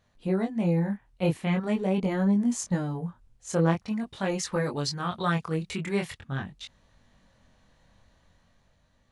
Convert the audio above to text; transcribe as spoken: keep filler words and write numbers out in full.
Here and there, a family lay down in the snow, selecting a place where it was not likely to drift much.